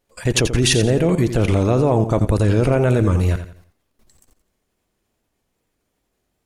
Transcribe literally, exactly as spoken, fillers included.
hecho prisionero y trasladado a un campo de guerra en Alemania.